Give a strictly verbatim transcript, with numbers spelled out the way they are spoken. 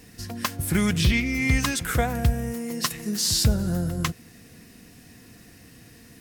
through Jesus Christ, his Son.